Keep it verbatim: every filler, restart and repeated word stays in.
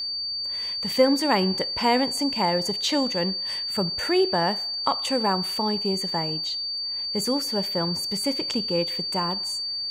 The films are aimed at parents and carers of children from pre-birth up to around five years of age. There's also a film specifically geared for dads